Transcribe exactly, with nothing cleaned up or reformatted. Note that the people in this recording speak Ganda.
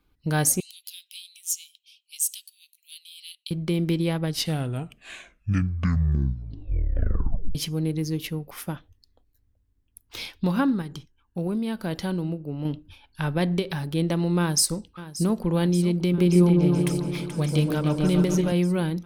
ng'asimba kkampeyini ze ezitakuba kulwanirira eddembe ly'abakyala n'eddemu ekibonerezo ky'okufa. Muhammad ow'emyaka ataano mu gumu abadde agenda mu maaso n'okulwanirira eddembe ly'omuntu wadde ng'abakulembeze ba Iran